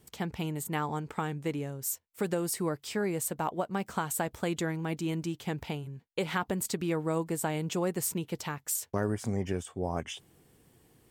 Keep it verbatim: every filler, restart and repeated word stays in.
campaign is now on Prime Videos, for those who are curious about what my class I play during my D and D campaign. It happens to be a rogue as I enjoy the sneak attacks. I recently just watched